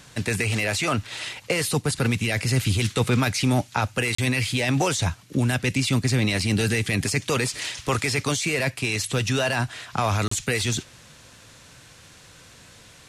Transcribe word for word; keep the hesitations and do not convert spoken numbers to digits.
de generación. Esto pues permitirá que se fije el tope máximo a precio de energía en bolsa, una petición que se venía haciendo desde diferentes sectores porque se considera que esto ayudará a bajar los precios